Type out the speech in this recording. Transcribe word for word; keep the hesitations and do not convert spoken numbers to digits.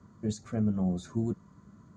There's criminals who would